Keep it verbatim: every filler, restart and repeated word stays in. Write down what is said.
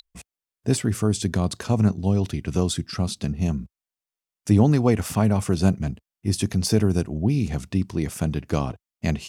This refers to God's covenant loyalty to those who trust in Him. The only way to fight off resentment is to consider that we have deeply offended God, and